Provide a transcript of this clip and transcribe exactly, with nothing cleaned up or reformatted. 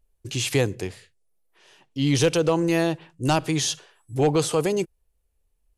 świętych. I rzecze do mnie, napisz błogosławieni